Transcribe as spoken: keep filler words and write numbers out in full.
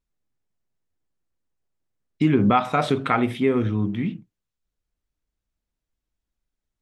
Si le Barça se qualifiait aujourd'hui,